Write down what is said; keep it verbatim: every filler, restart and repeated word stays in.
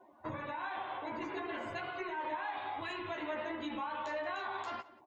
जिसके अंदर शक्ति आ जाए वही परिवर्तन की बात करेगा।